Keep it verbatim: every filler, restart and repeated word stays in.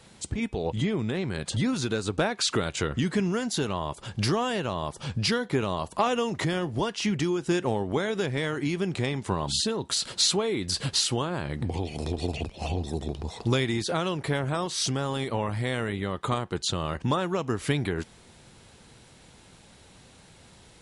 people, you name it. Use it as a back scratcher. You can rinse it off, dry it off, jerk it off. I don't care what you do with it or where the hair even came from. Silks, suedes, swag. Ladies, I don't care how smelly or hairy your carpets are. My rubber fingers